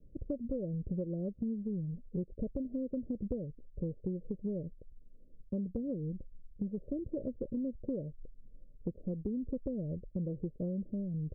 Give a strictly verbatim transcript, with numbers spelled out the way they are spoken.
It was borne to the large museum which Copenhagen had built to receive his work, and buried in the centre of the inner court, which had been prepared under his own hand.